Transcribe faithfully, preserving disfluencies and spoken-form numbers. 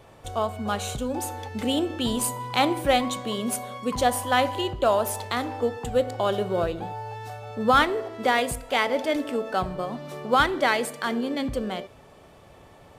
of mushrooms, green peas and French beans which are slightly tossed and cooked with olive oil. one diced carrot and cucumber, one diced onion and tomato,